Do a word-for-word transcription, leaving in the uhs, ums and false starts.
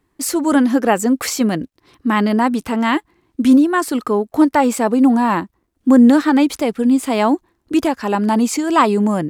सुबुरुन होग्राजों खुसिमोन, मानोना बिथाङा बिनि मासुलखौ घन्टा हिसाबै नङा, मोन्नो हानाय फिथाइफोरनि सायाव बिथा खालामनानैसो लायोमोन।